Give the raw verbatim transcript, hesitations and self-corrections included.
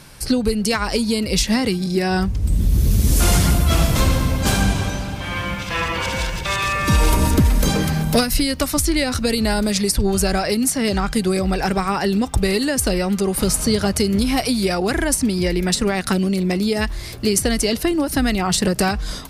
أسلوب دعائي إشهاري. وفي تفاصيل أخبارنا، مجلس وزراء سينعقد يوم الأربعاء المقبل سينظر في الصيغة النهائية والرسمية لمشروع قانون المالية لسنة ألفين وثمانية عشر،